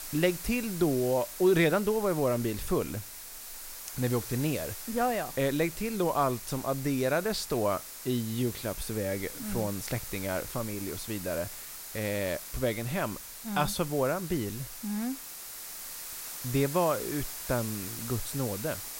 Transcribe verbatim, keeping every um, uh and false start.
lägg till då, och redan då var ju våran bil full när vi åkte ner. Ja, ja. Eh, lägg till då allt som adderades då i julklappsväg mm. från släktingar, familj och så vidare eh, på vägen hem. Mm. Alltså våran bil mm. det var utan Guds nåde.